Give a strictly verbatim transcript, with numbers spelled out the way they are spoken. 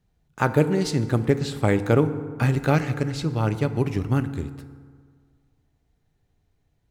اگر نہٕ أسۍ انکم ٹیکس فایل کرو، اہلکار ہیکن اسہِ واریاہ بوٚڑ جرمانہٕ كرِتھ ۔